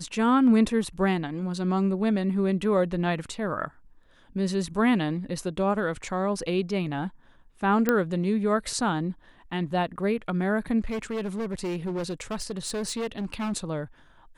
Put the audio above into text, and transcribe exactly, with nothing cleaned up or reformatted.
John Winters Brannan was among the women who endured the Night of Terror. Missus Brannan is the daughter of Charles A. Dana, founder of the New York Sun, and that great American patriot of liberty who was a trusted associate and counselor